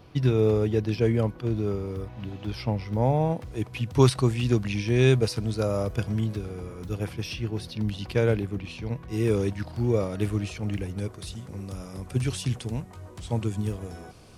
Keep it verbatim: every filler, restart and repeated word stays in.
Il y a déjà eu un peu de, de, de changement. Et puis post-Covid obligé, bah, ça nous a permis de, de réfléchir au style musical, à l'évolution et, euh, et du coup à l'évolution du line-up aussi. On a un peu durci le ton sans devenir euh,